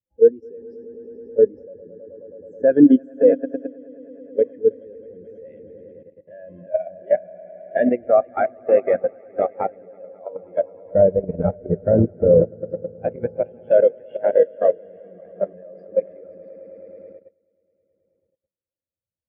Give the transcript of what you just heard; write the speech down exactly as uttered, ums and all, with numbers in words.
thirty-six, thirty-seven, seventy-six, which was just insane. And uh, yeah, endings off, I have to say again, that's not happening to all of you guys subscribing and asking your friends, so I give a special shout out to Shattered Trouble.